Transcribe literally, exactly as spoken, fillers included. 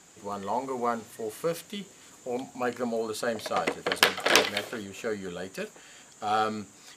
One longer one, four fifty, or make them all the same size. It doesn't matter, you'll show you later. Um,